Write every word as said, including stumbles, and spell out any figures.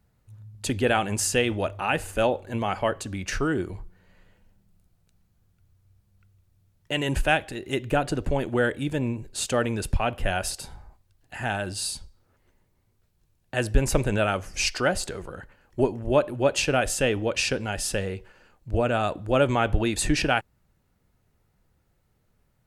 to get out and say what I felt in my heart to be true. And in fact, it got to the point where even starting this podcast has has been something that I've stressed over. What what what should I say? What shouldn't I say? What uh what of my beliefs? Who should I